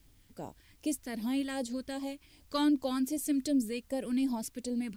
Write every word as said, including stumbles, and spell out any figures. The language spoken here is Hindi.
का किस तरह इलाज होता है, कौन कौन से सिम्टम्स देखकर उन्हें हॉस्पिटल में